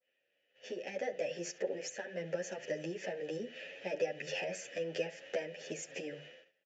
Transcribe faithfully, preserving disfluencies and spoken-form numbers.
He added that he spoke with some members of the Lee family at their behest and gave them his view.